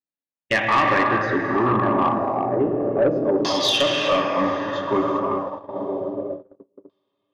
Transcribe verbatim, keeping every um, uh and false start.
Er arbeitet sowohl in der Malerei als auch als Schöpfer und Skulptor.